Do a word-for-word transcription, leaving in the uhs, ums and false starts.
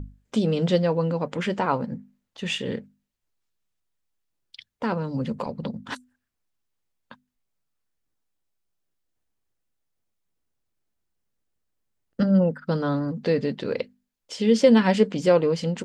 地名真叫温哥华，不是大文，就是大文，我就搞不懂。嗯，可能对对对，其实现在还是比较流行